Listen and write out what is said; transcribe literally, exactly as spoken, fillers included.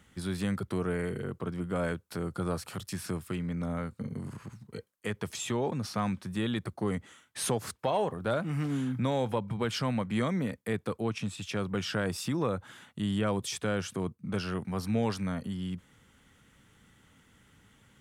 из УЗЕН, которые продвигают казахских артистов, именно это все на самом-то деле такой soft power, да, mm-hmm. но в большом объеме это очень сейчас большая сила, и я вот считаю, что даже возможно и